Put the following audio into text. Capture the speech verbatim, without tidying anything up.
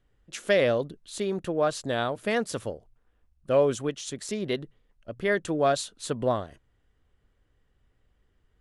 which failed seem to us now fanciful. Those which succeeded appear to us sublime.